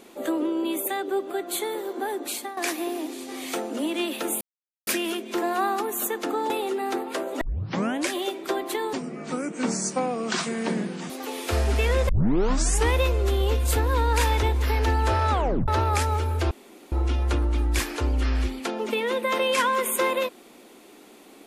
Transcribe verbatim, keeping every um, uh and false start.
तुमने सब कुछ बख्शा है, मेरे हिस्से का उसको ना होने को जो बदसा है, दिल सर नीचा रखना, दिल दरिया सर